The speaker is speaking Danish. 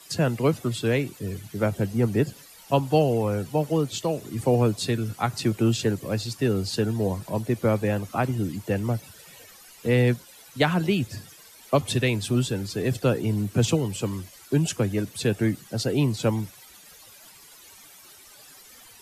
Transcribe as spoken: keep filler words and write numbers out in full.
tager en drøftelse af, øh, i hvert fald lige om lidt, om hvor, øh, hvor rådet står i forhold til aktiv dødshjælp og assisteret selvmord, om det bør være en rettighed i Danmark. Øh, jeg har ledt op til dagens udsendelse efter en person, som ønsker hjælp til at dø. Altså en, som